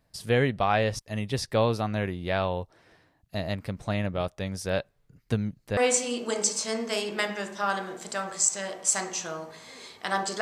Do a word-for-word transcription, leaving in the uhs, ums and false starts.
It's very biased, and he just goes on there to yell and, and complain about things that the... the... Rosie Winterton, the Member of Parliament for Doncaster Central, and I'm delighted